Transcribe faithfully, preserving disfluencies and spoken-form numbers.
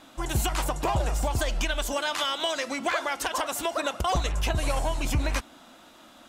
We deserve us a bonus. Bro say get him, it's whatever I'm on it. We ride around town trying to smoke an opponent. Killing your homies, you niggas.